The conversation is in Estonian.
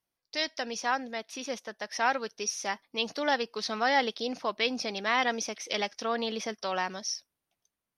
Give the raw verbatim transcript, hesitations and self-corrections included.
Töötamise andmed sisestatakse arvutisse ning tulevikus on vajalik info pensioni määramiseks elektrooniliselt olemas.